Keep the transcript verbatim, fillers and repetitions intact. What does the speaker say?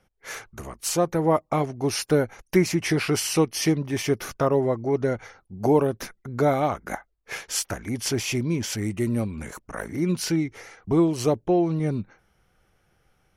двадцатого августа тысяча шестьсот семьдесят второго года город Гаага, столица семи соединенных провинций, был заполнен